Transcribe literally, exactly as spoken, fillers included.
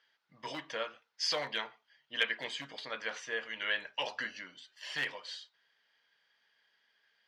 Brutal, sanguin, il avait conçu pour son adversaire une haine orgueilleuse, féroce.